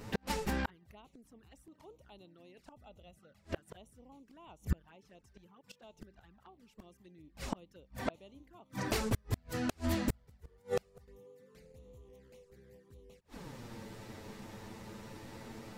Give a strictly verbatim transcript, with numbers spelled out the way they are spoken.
Ein Garten zum Essen und eine neue Top-Adresse. Das Restaurant Glas bereichert die Hauptstadt mit einem Augenschmaus-Menü. Heute bei Berlin kocht.